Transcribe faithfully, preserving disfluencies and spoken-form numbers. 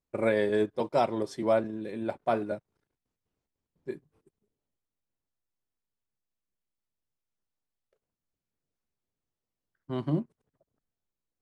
retocarlo si va en, en la espalda. Ujú.